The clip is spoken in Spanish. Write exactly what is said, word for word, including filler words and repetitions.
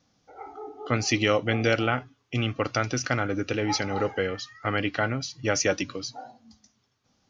Consiguió venderla en importantes canales de televisión europeos, americanos y asiáticos.